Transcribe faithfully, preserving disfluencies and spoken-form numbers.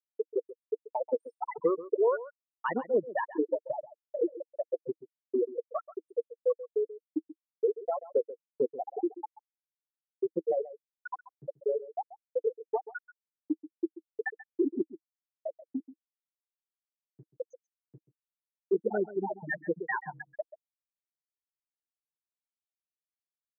I don't know exactly what that is.